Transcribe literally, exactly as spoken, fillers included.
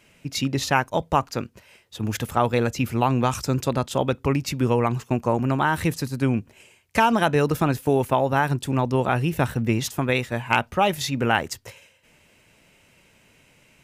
politie de zaak oppakte. Zo moest de vrouw relatief lang wachten totdat ze op het politiebureau langs kon komen om aangifte te doen. Camerabeelden van het voorval waren toen al door Arriva gewist vanwege haar privacybeleid.